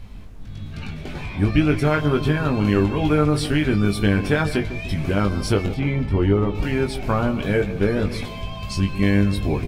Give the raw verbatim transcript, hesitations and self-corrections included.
You'll be the talk of the town when you roll down the street in this fantastic two thousand seventeen Toyota Prius Prime Advanced. Sleek and sporty.